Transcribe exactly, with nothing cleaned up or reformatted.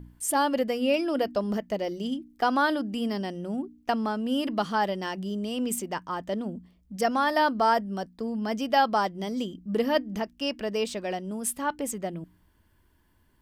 ಸಾವಿರದ ಏಳುನೂರ ತೊಂಬತ್ತರಲ್ಲಿ ಕಮಾಲುದ್ದೀನನನ್ನು ತಮ್ಮ ಮೀರ್ ಬಹಾರನಾಗಿ ನೇಮಿಸಿದ ಆತನು ಜಮಾಲಾಬಾದ್ ಮತ್ತು ಮಜಿದಾಬಾದ್‌ನಲ್ಲಿ ಬೃಹತ್ ಧಕ್ಕೆ ಪ್ರದೇಶಗಳನ್ನು ಸ್ಥಾಪಿಸಿದನು.